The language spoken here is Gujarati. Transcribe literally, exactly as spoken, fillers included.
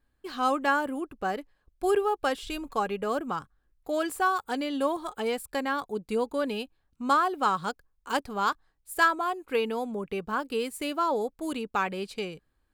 હાવડા રૂટ પર પૂર્વ પશ્ચિમ કોરિડોરમાં કોલસા અને લોહ અયસ્કના ઉદ્યોગોને માલવાહક અથવા સામાન ટ્રેનો મોટેભાગે સેવાઓ પૂરી પાડે છે.